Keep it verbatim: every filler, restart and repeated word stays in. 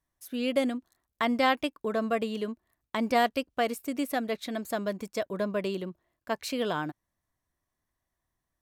സ്വീഡനും Antarctic ഉടമ്പടിയിലും Antarctic പരിസ്ഥിതി സംരക്ഷണം സംബന്ധിച്ച ഉടമ്പടിയിലും കക്ഷികളാണ്.